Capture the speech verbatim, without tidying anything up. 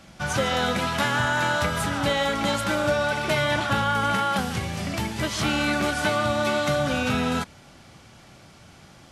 Tell me how to mend this broken heart, for she was